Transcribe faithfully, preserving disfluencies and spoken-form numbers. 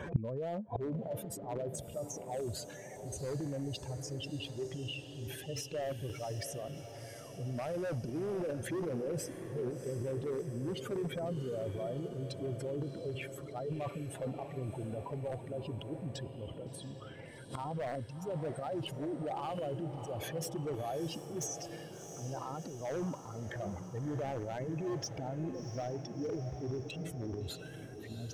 neuer Homeoffice-Arbeitsplatz aus. Es sollte nämlich tatsächlich wirklich ein fester Bereich sein. Und meine dringende Empfehlung ist, der sollte nicht vor dem Fernseher sein und ihr solltet euch frei machen von Ablenkung. Da kommen wir auch gleich im dritten Tipp noch dazu. Aber dieser Bereich, wo ihr arbeitet, dieser feste Bereich, ist eine Art Raumanker. Wenn ihr da reingeht, dann seid ihr im Produktivmodus. Vielleicht